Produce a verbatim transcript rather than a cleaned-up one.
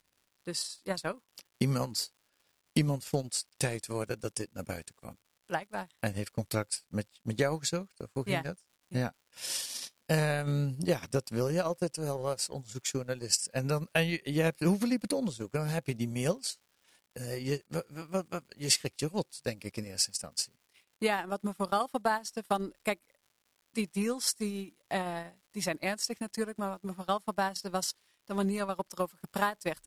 Dus ja, zo. Iemand, iemand vond tijd worden dat dit naar buiten kwam. Blijkbaar. En heeft contact met, met jou gezocht? Of hoe ging ja. dat? Ja. Ja. Um, ja, dat wil je altijd wel als onderzoeksjournalist. En, dan, en je, je hebt, hoe verliep het onderzoek? Dan heb je die mails. Uh, je, w, w, w, je schrikt je rot, denk ik, in eerste instantie. Ja, en wat me vooral verbaasde van... Kijk, die deals die, uh, die zijn ernstig natuurlijk. Maar wat me vooral verbaasde was de manier waarop er over gepraat werd.